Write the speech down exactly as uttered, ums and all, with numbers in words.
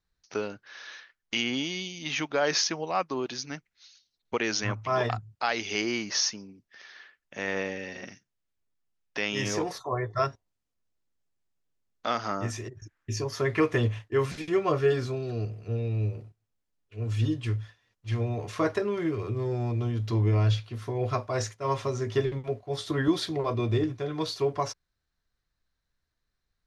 e julgar esses simuladores, né? Por exemplo, Rapaz, a- iRacing, é, tem esse é um o. sonho, tá? Aham. Esse, esse é um sonho que eu tenho. Eu vi uma vez um, um, um vídeo de um. Foi até no, no, no YouTube, eu acho que foi um rapaz que estava fazendo, que ele mo- construiu o simulador dele, então ele mostrou o